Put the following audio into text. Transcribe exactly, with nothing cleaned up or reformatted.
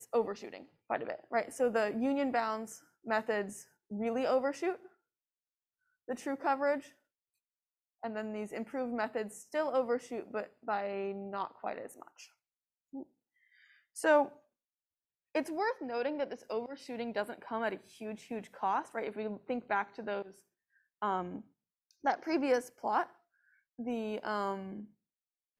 overshooting quite a bit, right? So the union bounds methods really overshoot the true coverage, and then these improved methods still overshoot, but by not quite as much. So it's worth noting that this overshooting doesn't come at a huge, huge cost, right? If we think back to those, um, that previous plot, the, um,